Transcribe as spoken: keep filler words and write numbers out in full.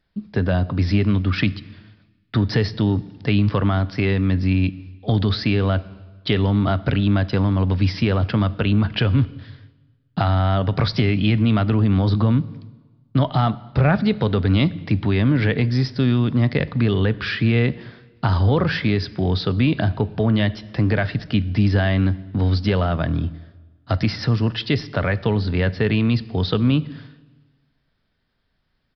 teda akoby zjednodušiť tú cestu tej informácie medzi odosielateľom a príjimateľom, alebo vysielačom a príjimačom, alebo proste jedným a druhým mozgom. No a pravdepodobne tipujem, že existujú nejaké akoby lepšie a horšie spôsoby, ako poňať ten grafický dizajn vo vzdelávaní. A ty si sa už určite stretol s viacerými spôsobmi.